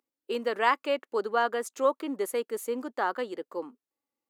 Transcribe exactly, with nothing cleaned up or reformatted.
இந்த ரேக்கெட் பொதுவாக ஸ்ட்ரோக்கின் திசைக்கு செங்குத்தாக இருக்கும்.